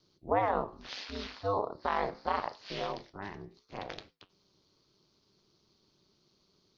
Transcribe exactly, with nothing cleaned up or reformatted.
Well, she thought about that, the old man said.